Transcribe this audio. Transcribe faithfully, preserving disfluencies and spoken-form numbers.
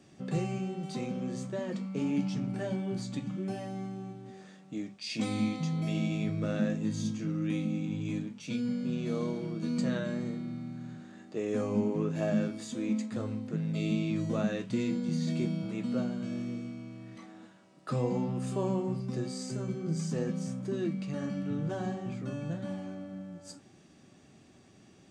Paintings that age impels to grey. You cheat me, my history, you cheat me all the time. They all have sweet company, why did you skip me by? Call forth the sunsets, the candlelight romance.